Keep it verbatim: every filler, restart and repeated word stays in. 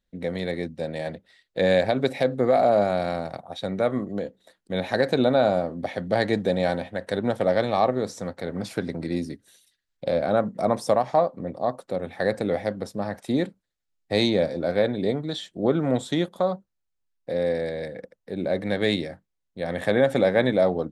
جميلة جدا يعني. آه، هل بتحب بقى، عشان ده م- من الحاجات اللي أنا بحبها جدا يعني. احنا اتكلمنا في الأغاني العربي بس ما اتكلمناش في الإنجليزي. آه، أنا أنا بصراحة من أكتر الحاجات اللي بحب أسمعها كتير هي الأغاني الإنجليش والموسيقى آه، الأجنبية. يعني خلينا في الأغاني الأول.